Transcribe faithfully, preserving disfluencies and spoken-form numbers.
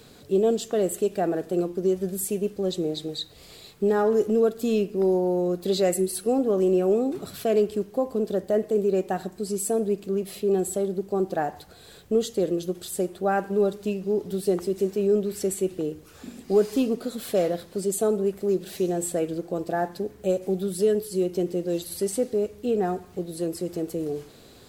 E não nos parece que a Câmara tenha o poder de decidir pelas mesmas. No artigo trigésimo segundo, a linha um, referem que o co-contratante tem direito à reposição do equilíbrio financeiro do contrato, nos termos do preceituado no artigo duzentos e oitenta e um do C C P. O artigo que refere à reposição do equilíbrio financeiro do contrato é o duzentos e oitenta e dois do C C P e não o duzentos e oitenta e um.